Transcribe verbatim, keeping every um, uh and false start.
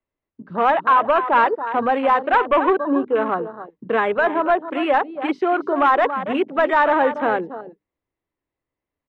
घर आबा काल हमर यात्रा बहुत नीक रहल। ड्राइवर हमर प्रिय किशोर कुमारक गीत बजा रहल छल।